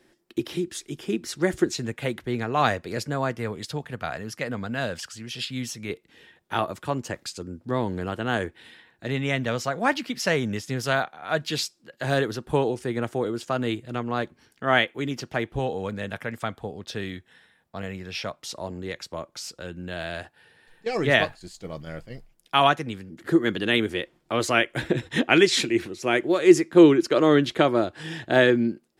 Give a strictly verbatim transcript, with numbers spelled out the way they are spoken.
he keeps he keeps referencing the cake being a lie, but he has no idea what he's talking about, and it was getting on my nerves because he was just using it out of context and wrong, and I don't know. And in the end, I was like, why do you keep saying this? And he was like, I just heard it was a Portal thing and I thought it was funny. And I'm like, all right, we need to play Portal. And then I can only find Portal two on any of the shops on the Xbox. And uh, the Orange yeah. box is still on there, I think. Oh, I didn't even, couldn't remember the name of it. I was like, I literally was like, what is it called? It's got an orange cover. Um,